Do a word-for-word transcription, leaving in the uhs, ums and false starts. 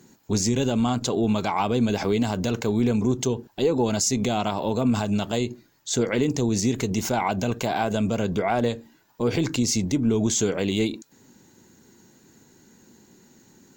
wasiirada maanta uu magacaabay madaxweynaha dalka William Ruto ayagoona si gaar ah uga mahadnaqay soo celinta wasiirka difaaca dalka Aadan Barre Ducaale oo xilkiisii dib loogu soo celiyay